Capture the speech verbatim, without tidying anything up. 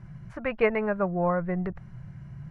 the beginning of the War of Independence.